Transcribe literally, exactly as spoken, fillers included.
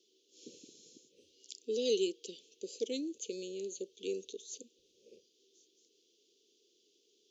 лолита похороните меня за плинтусом.